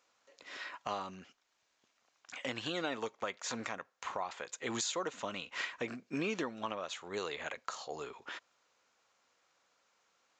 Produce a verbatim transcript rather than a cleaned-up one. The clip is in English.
Um, and he and I looked like some kind of prophets. It was sort of funny. Like, neither one of us really had a clue.